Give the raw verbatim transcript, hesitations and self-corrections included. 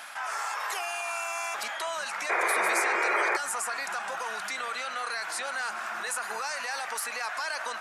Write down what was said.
Y todo el tiempo suficiente, no alcanza a salir tampoco Agustín Orión, no reacciona en esa jugada y le da la posibilidad para